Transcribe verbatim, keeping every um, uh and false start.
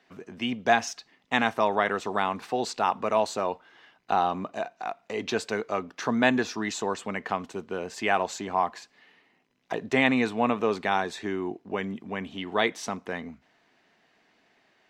the best N F L writers around, full stop, but also um, a, a, just a, a tremendous resource when it comes to the Seattle Seahawks. Danny is one of those guys who, when when he writes something,